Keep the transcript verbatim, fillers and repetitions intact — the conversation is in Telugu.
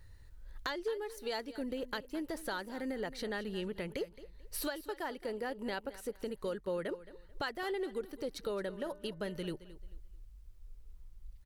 అల్జీమర్స్ వ్యాధికుండే అత్యంత సాధారణ లక్షణాలు ఏమిటంటే, స్వల్పకాలికంగా జ్ఞాపకశక్తిని కోల్పోవడం, పదాలను గుర్తు తెచ్చుకోవడంలో ఇబ్బందులు.